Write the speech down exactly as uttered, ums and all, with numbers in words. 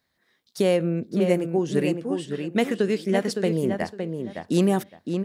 και, και μηδενικούς ρήπους μέχρι το δύο χιλιάδες πενήντα. Είναι, αυ... είναι